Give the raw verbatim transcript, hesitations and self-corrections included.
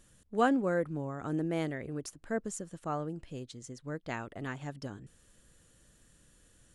One word more on the manner in which the purpose of the following pages is worked out, and I have done.